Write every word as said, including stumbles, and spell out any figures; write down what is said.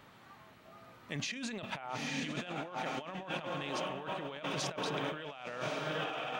In choosing a path, you would then work at one or more companies and work your way up the steps of the career ladder